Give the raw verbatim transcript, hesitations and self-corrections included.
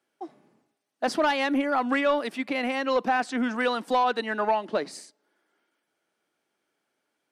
That's what I am here. I'm real. If you can't handle a pastor who's real and flawed, then you're in the wrong place.